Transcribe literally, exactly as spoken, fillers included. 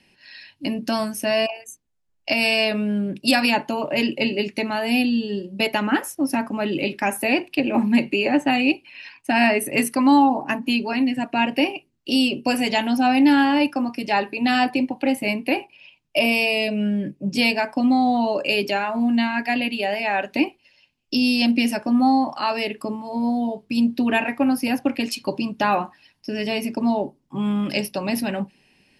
Entonces, em, y había todo el, el- el tema del Betamax, o sea, como el, el cassette que lo metías ahí, o sea, es, es como antigua en esa parte, y pues ella no sabe nada y como que ya al final, tiempo presente, em, llega como ella a una galería de arte. Y empieza como a ver como pinturas reconocidas porque el chico pintaba. Entonces ella dice como, "Mm, esto me suena